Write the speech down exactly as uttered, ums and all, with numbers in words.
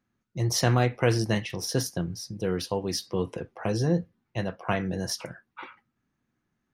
In semi-presidential systems, there is always both a president and a prime minister.